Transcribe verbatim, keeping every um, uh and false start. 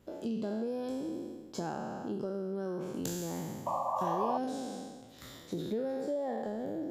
y también chao y con un nuevo final. Adiós, suscríbanse al canal.